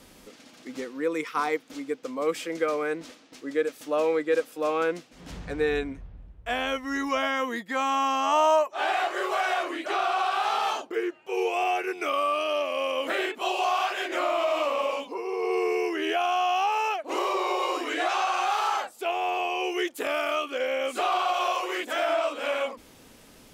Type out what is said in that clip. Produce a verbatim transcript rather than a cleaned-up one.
We get really hyped, we get the motion going, we get it flowing, we get it flowing, and then everywhere we go, everywhere we go, people want to know, people want to know who we are, who we are, so we tell them, so